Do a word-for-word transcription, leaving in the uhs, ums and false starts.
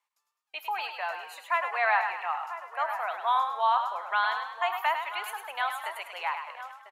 Before you go, you should try to wear out your dog. Go for a long walk or run, play fetch, or do something else physically active.